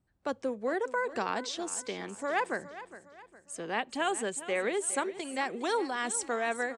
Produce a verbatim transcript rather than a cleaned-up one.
But the word of our God shall stand forever. So that tells us there is something that will last forever.